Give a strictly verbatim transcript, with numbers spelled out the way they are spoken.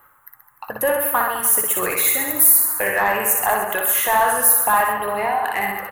Other funny situations arise out of Shaz's paranoia and